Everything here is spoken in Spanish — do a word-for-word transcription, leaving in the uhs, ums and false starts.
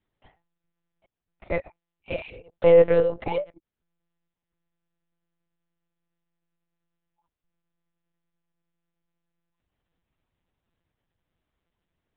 que, eh, Pedro Duque